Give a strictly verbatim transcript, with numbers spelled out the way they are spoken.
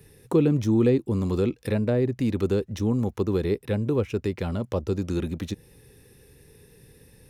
ഇക്കൊല്ലം ജൂലൈ ഒന്ന് മുതൽ രണ്ടായിരത്തി ഇരുപത് ജൂൺ മുപ്പത് വരെ രണ്ട് വർഷത്തേക്കാണ് പദ്ധതി ദീർഘിപ്പിച്ചിട്ടുള്ളത്.